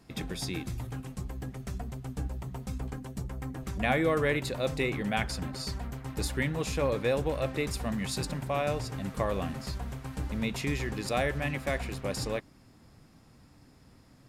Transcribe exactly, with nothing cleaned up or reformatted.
to proceed. Now you are ready to update your Maximus. The screen will show available updates from your system files and car lines. You may choose your desired manufacturers by selecting